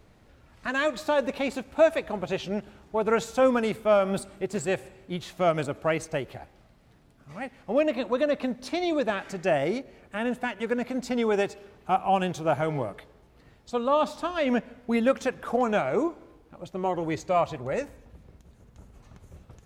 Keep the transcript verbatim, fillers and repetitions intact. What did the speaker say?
And outside the case of perfect competition, where there are so many firms, it's as if each firm is a price taker. All right? And we're going, to, we're going to continue with that today, and in fact, you're going to continue with it uh, on into the homework. So last time, we looked at Cournot. That was the model we started with.